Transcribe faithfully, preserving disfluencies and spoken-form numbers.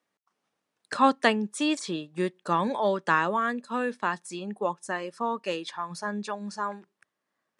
確定支持粵港澳大灣區發展國際科技創新中心